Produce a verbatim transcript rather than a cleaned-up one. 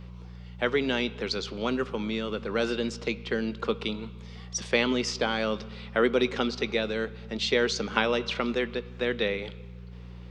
Every night there's this wonderful meal that the residents take turns cooking. It's family styled. Everybody comes together and shares some highlights from their, their day.